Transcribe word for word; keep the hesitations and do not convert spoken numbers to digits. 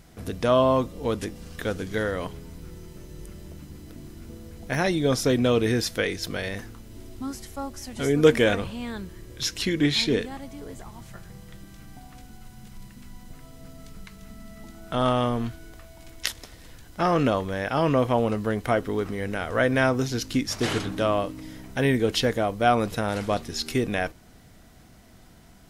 The dog or the or the girl? And how you gonna say no to his face, man? Most folks are just I mean, look at him. Hand. It's cute as shit. All you gotta do is offer. Um, I don't know, man. I don't know if I want to bring Piper with me or not. Right now, let's just keep stick with the dog. I need to go check out Valentine about this kidnapping.